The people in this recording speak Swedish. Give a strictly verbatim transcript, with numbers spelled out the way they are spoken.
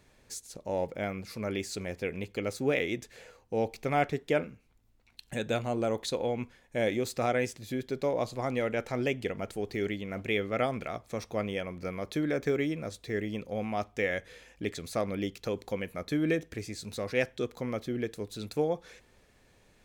av en journalist som heter Nicholas Wade. Och den här artikeln, den handlar också om just det här institutet då. Alltså vad han gör är att han lägger de här två teorierna bredvid varandra. Först går han igenom den naturliga teorin, alltså teorin om att det liksom sannolikt har uppkommit naturligt, precis som SARS ett uppkom naturligt tvåtusentvå.